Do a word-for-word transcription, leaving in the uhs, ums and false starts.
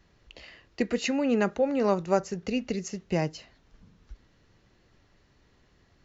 ты почему не напомнила в двадцать три тридцать пять